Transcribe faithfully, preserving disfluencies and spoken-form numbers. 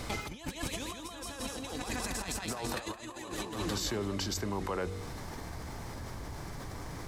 D'un sistema operat